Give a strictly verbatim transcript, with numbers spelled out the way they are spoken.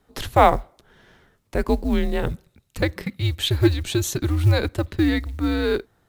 trwa tak ogólnie. Tak i przechodzi przez różne etapy jakby